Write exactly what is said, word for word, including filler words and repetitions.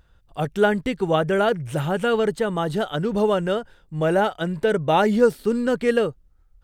Atlantic वादळात जहाजावरच्या माझ्या अनुभवानं मला अंतर्बाह्य सुन्न केलं!